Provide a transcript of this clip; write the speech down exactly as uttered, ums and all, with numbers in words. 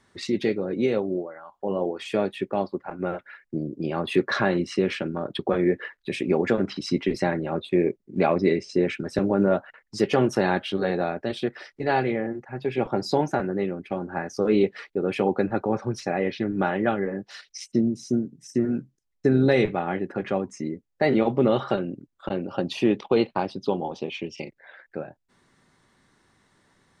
悉这个业务，然后了我需要去告诉他们你你要去看一些什么，就关于就是邮政体系之下你要去了解一些什么相关的一些政策呀之类的。但是意大利人他就是很松散的那种状态，所以有的时候跟他沟通起来也是蛮让人心心心心累吧，而且特着急，但你又不能很很很去推他去做某些事情。对。